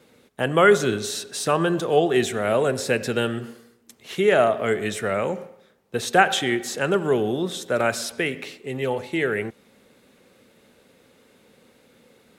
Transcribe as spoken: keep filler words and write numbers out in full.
And Moses summoned all Israel and said to them, "Hear, O Israel, the statutes and the rules that I speak in your hearing.